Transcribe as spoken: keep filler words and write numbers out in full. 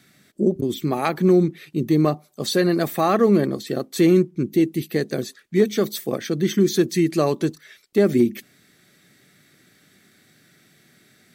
Opus Magnum, indem er aus seinen Erfahrungen aus Jahrzehnten Tätigkeit als Wirtschaftsforscher die Schlüsse zieht, lautet: Der Weg